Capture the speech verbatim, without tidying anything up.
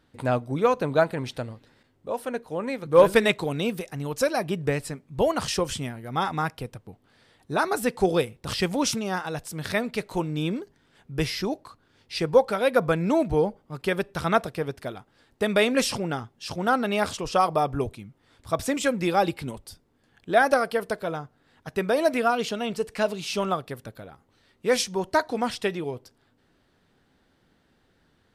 התנהגויות הן גם כן משתנות. באופן עקרוני. באופן עקרוני, ואני רוצה להגיד בעצם, בואו נחשוב שנייה רגע, מה, מה הקטע פה? למה זה קורה? תחשבו שנייה על עצמכם כקונים בשוק, שבו כרגע בנו בו רכבת, תחנת רכבת קלה. אתם באים לשכונה, שכונה נניח שלושה ארבעה בלוקים, מחפשים שם דירה לקנות, ליד הרכבת הקלה. אתם באים לדירה הראשונה, נמצאת קו ראשון לרכבת הקלה. יש באותה קומה שתי דירות.